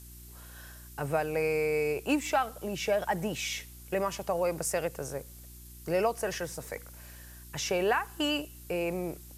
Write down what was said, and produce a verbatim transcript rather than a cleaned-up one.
אבל אי אפשר להישאר אדיש למה שאתה רואה בסרט הזה, ללא צל של ספק. השאלה היא